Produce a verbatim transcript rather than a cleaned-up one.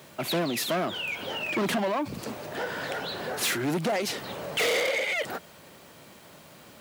My family's farm. Do you want to come along? Through the gate.